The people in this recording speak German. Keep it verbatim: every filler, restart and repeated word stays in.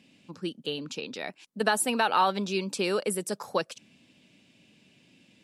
Complete game changer. The best thing about Olive and June, too, is it's a quick